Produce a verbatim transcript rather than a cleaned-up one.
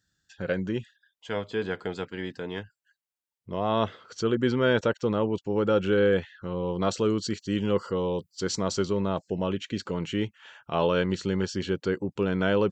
Randy. Čaute, ďakujem za privítanie. No a chceli by sme takto na úvod povedať, že v nasledujúcich týždňoch cestná sezóna pomaličky skončí, ale myslíme si, že to je úplne najlep-